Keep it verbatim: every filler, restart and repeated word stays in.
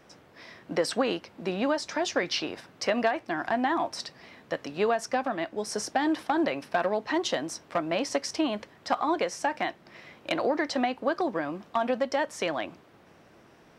This week, the U S Treasury Chief, Tim Geithner, announced that the U S government will suspend funding federal pensions from May sixteenth to August second in order to make wiggle room under the debt ceiling.